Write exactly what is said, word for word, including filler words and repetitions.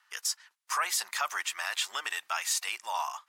It's price and coverage match limited by state law.